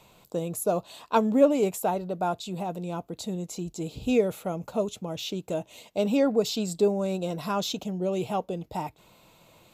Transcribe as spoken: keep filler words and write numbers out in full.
things. So I'm really excited about you having the opportunity to hear from Coach Marshika and hear what she's doing and how she can really help impact.